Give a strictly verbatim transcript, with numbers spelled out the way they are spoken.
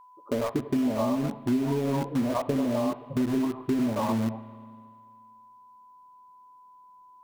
Kapitan Union Nacional Revolucionaria.